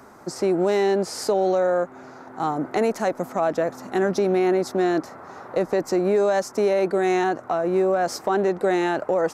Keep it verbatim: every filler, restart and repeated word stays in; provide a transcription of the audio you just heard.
See wind, solar, um, any type of project, energy management, if it's a U S D A grant, a U S funded grant, or